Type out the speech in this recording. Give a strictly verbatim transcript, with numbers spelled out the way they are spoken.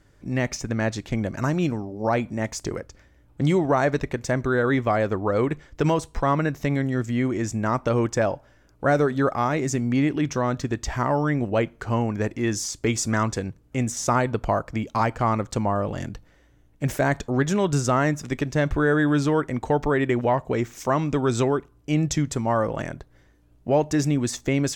next to the Magic Kingdom, and I mean right next to it. When you arrive at the Contemporary via the road, the most prominent thing in your view is not the hotel. Rather, your eye is immediately drawn to the towering white cone that is Space Mountain inside the park, the icon of Tomorrowland. In fact, original designs of the Contemporary Resort incorporated a walkway from the resort into Tomorrowland. Walt Disney was famous